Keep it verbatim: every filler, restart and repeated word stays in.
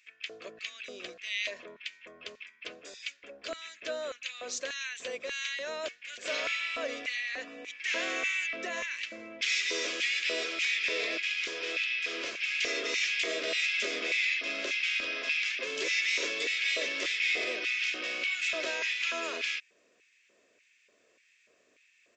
ここにいて混沌とした世界を覗いていたんだ。君君君君